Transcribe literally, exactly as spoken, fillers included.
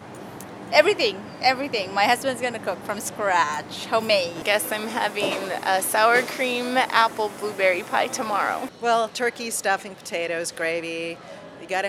Everything, everything. My husband's gonna cook from scratch, homemade. I guess I'm having a sour cream apple blueberry pie tomorrow. Well, turkey, stuffing, potatoes, gravy. You gotta